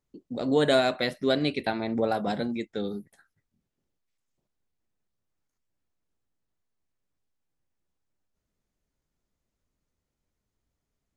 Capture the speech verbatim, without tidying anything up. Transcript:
Gue udah P S dua nih, kita main bola bareng gitu.